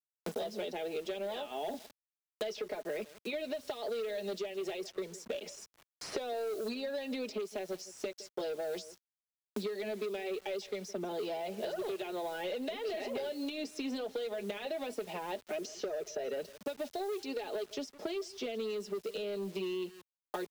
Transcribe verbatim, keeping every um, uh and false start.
So I'll spend time with you in general. No. Nice recovery. You're the thought leader in the Jenny's ice cream space. So we are going to do a taste test of six flavors. You're going to be my ice cream sommelier as Ooh. we go down the line. And then okay. there's one new seasonal flavor neither of us have had. I'm so excited. But before we do that, like, just place Jenny's within the